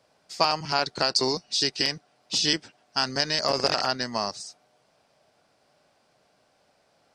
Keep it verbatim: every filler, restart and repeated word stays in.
The farm had cattle, chickens, sheep, and many other animals.